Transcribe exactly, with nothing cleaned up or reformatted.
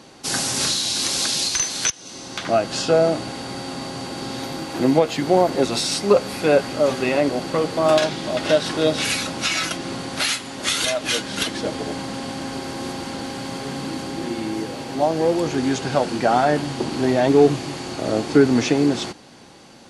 like so. And what you want is a slip fit of the angle profile. I'll test this. That looks acceptable. The long rollers are used to help guide the angle uh, through the machine. It's